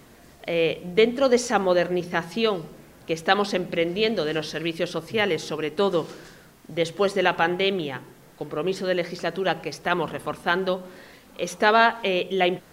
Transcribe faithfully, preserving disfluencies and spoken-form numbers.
Eh, dentro de esa modernización que estamos emprendiendo de los servicios sociales, sobre todo después de la pandemia, compromiso de legislatura que estamos reforzando, estaba eh, la